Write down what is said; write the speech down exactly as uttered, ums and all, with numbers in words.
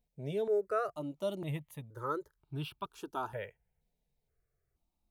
नियमों का अंतर्निहित सिद्धांत निष्पक्षता है।